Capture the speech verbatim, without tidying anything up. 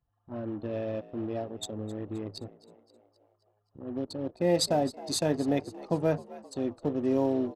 and uh, from the outlets on the radiator. But okay, so I decided to make a cover to cover the old